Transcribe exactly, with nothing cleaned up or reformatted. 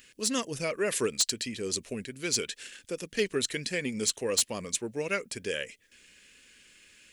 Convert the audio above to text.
was not without reference to Tito's appointed visit that the papers containing this correspondence were brought out today.